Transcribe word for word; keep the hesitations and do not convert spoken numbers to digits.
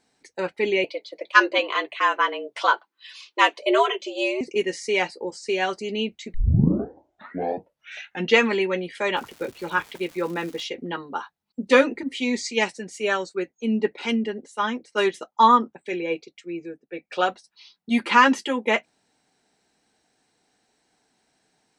affiliated to the Camping and Caravanning Club. Now, in order to use either C S or C L, you need to club, and generally when you phone up to book, you'll have to give your membership number. Don't confuse C S and C Ls with independent sites, those that aren't affiliated to either of the big clubs. You can still get